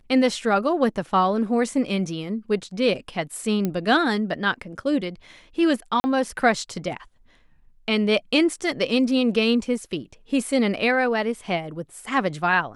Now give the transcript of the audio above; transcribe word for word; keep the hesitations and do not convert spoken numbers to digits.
In the struggle with the fallen horse and Indian, which Dick had seen begun but not concluded, he was almost crushed to death. And the instant the Indian gained his feet, he sent an arrow at his head with savage violence.